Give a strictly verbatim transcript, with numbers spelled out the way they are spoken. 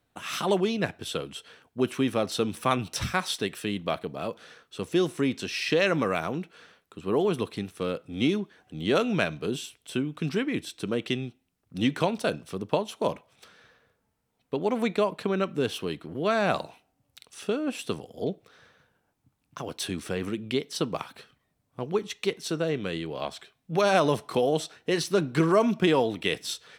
Halloween episodes, which we've had some fantastic feedback about. So feel free to share them around, because we're always looking for new and young members to contribute to making new content for the Pod Squad. But what have we got coming up this week? Well, first of all, our two favourite gits are back. And which gits are they, may you ask? Well, of course, it's the grumpy old gits